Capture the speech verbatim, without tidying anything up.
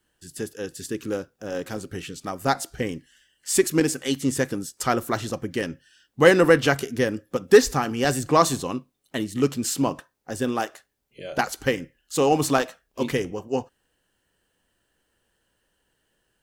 testicular uh, cancer patients. Now that's pain. Six minutes and eighteen seconds, Tyler flashes up again. Wearing the red jacket again, but this time he has his glasses on and he's looking smug. As in like, yeah. that's pain. So almost like, okay, well, well